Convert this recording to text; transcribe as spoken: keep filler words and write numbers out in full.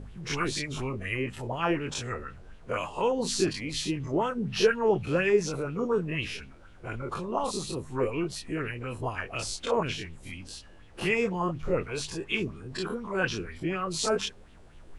Tracings were made for my return. The whole city seemed one general blaze of illumination, and the Colossus of Rhodes, hearing of my astonishing feats, came on purpose to England to congratulate me on such